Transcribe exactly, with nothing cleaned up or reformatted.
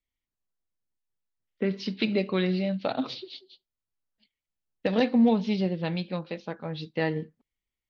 C'est typique des collégiens, ça. C'est vrai que moi aussi, j'ai des amis qui ont fait ça quand j'étais à l'école.